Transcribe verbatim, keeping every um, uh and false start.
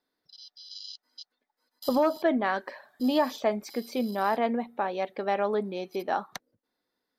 Fodd bynnag, ni allent gytuno ar enwebau ar gyfer olynydd iddo.